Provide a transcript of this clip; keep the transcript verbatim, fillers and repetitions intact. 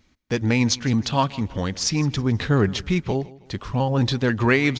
that mainstream talking points seem to encourage people to crawl into their graves